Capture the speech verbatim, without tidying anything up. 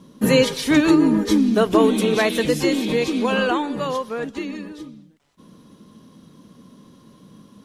Is it true? The voting rights of the district were long overdue.